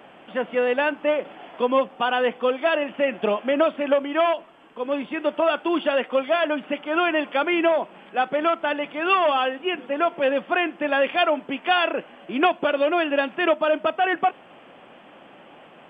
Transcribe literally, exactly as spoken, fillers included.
Hacia adelante como para descolgar el centro. Menose se lo miró como diciendo toda tuya, descolgalo, y se quedó en el camino. La pelota le quedó al Diente López de frente, la dejaron picar y no perdonó el delantero para empatar el partido.